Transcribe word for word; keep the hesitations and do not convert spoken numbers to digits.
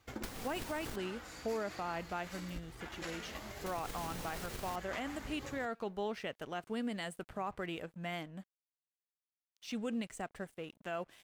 Quite rightly, horrified by her new situation, brought on by her father and the patriarchal bullshit that left women as the property of men. She wouldn't accept her fate, though,